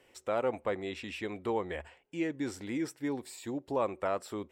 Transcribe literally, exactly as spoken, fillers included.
в старом помещичьем доме и обезлиствил всю плантацию